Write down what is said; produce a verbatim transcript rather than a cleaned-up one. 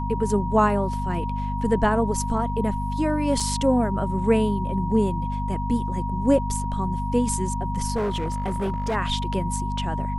It was a wild fight, for the battle was fought in a furious storm of rain and wind that beat like whips upon the faces of the soldiers as they dashed against each other.